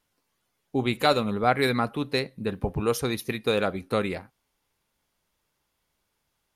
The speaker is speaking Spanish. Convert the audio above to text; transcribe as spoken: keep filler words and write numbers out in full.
Ubicado en el barrio de Matute del populoso distrito de La Victoria.